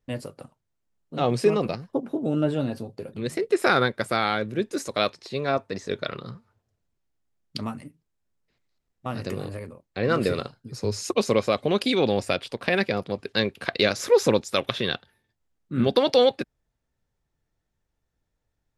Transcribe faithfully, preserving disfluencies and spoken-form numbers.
のやつだったの。あ、無線なんだ。ほぼ、ほぼ同じようなやつ持ってるわけ。無線ってさ、なんかさ、Bluetooth とかだと遅延があったりするからな。まあね。まあね、でも、あれなんだよな。そう、そろそろさ、このキーボードもさ、ちょっと変えなきゃなと思って、なんか、いや、そろそろって言ったらおかしいな。もともと思って